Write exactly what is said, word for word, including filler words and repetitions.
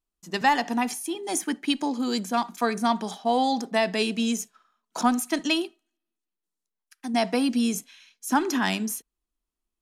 to develop. And I've seen this with people who, for example, hold their babies constantly. And their babies sometimes